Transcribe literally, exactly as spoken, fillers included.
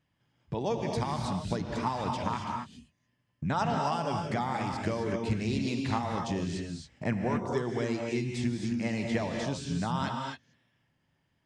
But Logan Thompson played college hockey. Not a lot of guys go to Canadian colleges and work their way into the N H L. It's just not